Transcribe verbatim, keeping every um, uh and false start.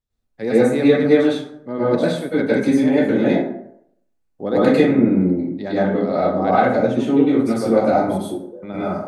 هي هي هي هي مش ما بتبقاش في تركيزي مية في المية، ولكن يعني ببقى ببقى عارف أدي شغلي وفي نفس الوقت قاعد مبسوط. أنا